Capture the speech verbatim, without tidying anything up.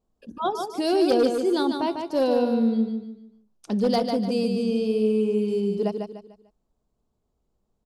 Je pense qu'il y a aussi l'impact euh, de la, des, des- de la